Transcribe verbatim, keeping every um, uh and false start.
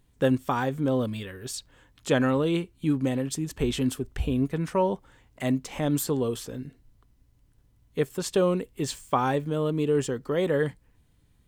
than five millimeters. Generally, you manage these patients with pain control and tamsulosin. If the stone is five millimeters or greater,